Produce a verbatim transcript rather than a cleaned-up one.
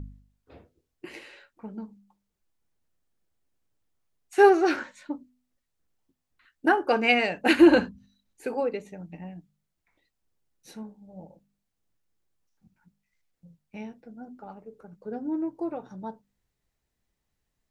この、そうそうそう。なんかね、すごいですよね。そう。え、あとなんかあるかな。子供の頃ハマっ